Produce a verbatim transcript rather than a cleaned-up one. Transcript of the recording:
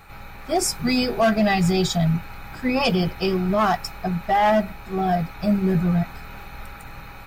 This reorganization created a lot of bad blood in Liberec.